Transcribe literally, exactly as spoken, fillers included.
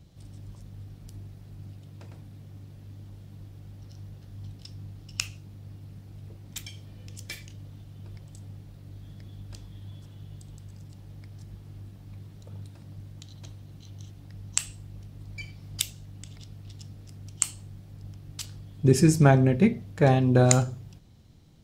This is magnetic, and uh,